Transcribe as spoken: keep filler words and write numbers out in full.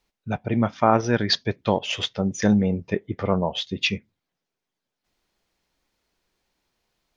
La prima fase rispettò sostanzialmente i pronostici.